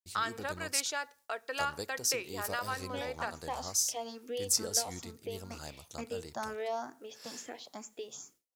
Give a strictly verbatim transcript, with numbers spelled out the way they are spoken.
आंध्र प्रदेशात अटला तट्टे या नावांमुळे येतात. den sie als Jüdin in ihrem Heimatland erlebt hat.